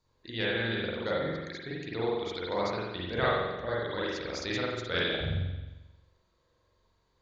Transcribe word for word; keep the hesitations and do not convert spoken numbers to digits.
I R L-ile tugev ütles kõikide ootuste kohaselt viib erakond praegu valitsevast seisakust välja.